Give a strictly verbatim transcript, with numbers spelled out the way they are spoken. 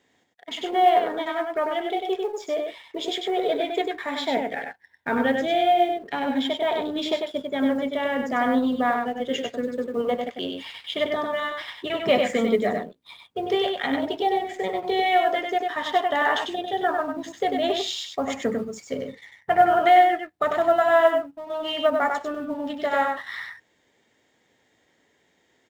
আসলে মানে আমার প্রবলেমটা ঠিক হচ্ছে, বিশেষ করে এদের যে ভাষাটা, আমরা যে আ ভাষাটা ইংলিশের ক্ষেত্রে আমরা যেটা জানি বা আমরা যেটা সচরাচর বলে থাকি, সেটা তো আমরা ইউকে অ্যাক্সেন্ট এ জানি। কিন্তু এই আমেরিকান অ্যাক্সেন্ট এ ওদের যে ভাষাটা আসলে এটা না আমার বুঝতে বেশ কষ্ট হচ্ছে। কারণ ওদের কথা বলার ভঙ্গি বা বাচন ভঙ্গিটা